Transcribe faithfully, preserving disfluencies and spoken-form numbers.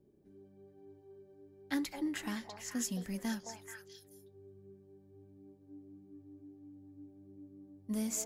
and contracts as you breathe out. This